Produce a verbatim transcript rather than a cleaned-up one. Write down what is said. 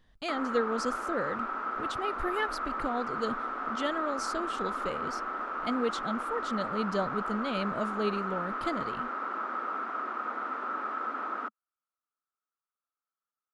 And there was a third, which may perhaps be called the general social phase, and which unfortunately dealt with the name of Lady Laura Kennedy.